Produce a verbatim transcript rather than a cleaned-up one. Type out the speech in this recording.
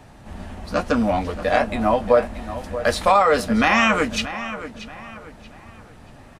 There's nothing wrong with that, you know, but as far as marriage,